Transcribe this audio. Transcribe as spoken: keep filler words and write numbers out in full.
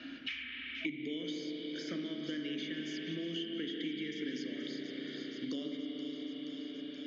It boasts some of the nation's most prestigious resorts, golf